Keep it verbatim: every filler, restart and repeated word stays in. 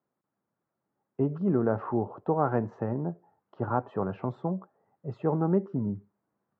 Egil Ólafur Thorarinsson, qui rappe sur la chanson, est surnommé Tiny.